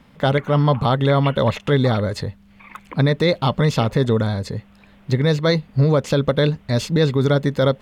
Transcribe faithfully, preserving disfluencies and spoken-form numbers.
કાર્યક્રમમાં ભાગ લેવા માટે ઓસ્ટ્રેલિયા આવ્યા છે અને તે આપણી સાથે જોડાયા છે. જિગ્નેશભાઈ, હું વત્સલ પટેલ એસબીએસ ગુજરાતી તરફ